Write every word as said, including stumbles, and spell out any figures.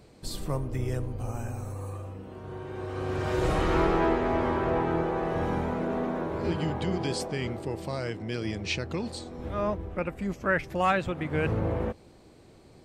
From the Empire. You do this thing for five million shekels? Oh, but a few fresh flies would be good.